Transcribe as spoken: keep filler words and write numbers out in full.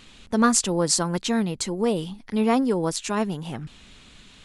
The master was on a journey to Wei, and Yuan Yu was driving him.